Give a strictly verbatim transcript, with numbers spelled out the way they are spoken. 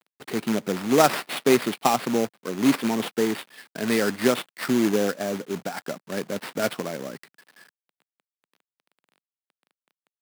taking up as less space as possible, or least amount of space, and they are just truly there as a backup, right? That's that's what I like.